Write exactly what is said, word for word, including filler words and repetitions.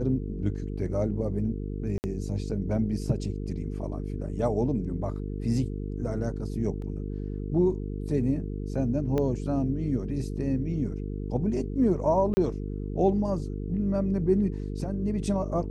saçlarım dökük de galiba benim e, saçlarım, ben bir saç ektireyim falan filan. Ya oğlum diyorum, bak fizikle alakası yok bunun. Bu seni senden hoşlanmıyor, istemiyor, kabul etmiyor, ağlıyor. Olmaz bilmem ne, beni sen ne biçim